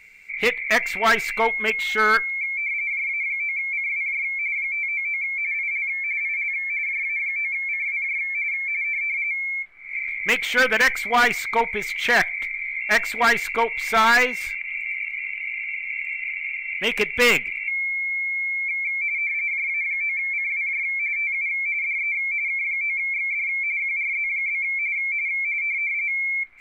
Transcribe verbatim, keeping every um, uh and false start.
Hit X Y scope, make sure. Make sure that X Y scope is checked. X Y scope size. Make it big.